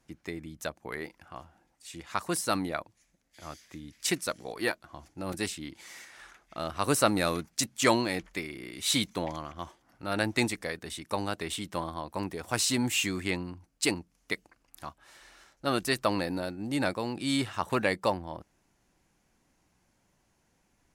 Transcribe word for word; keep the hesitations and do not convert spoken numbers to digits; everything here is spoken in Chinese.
第二十回哈，是合佛三要啊第七十五页哈，那这是呃合佛三要即章的第四段啦哈。那咱顶一届就是讲到第四段哈，讲到发心修行正德哈。那么这当然啦，你若讲以学佛来讲吼，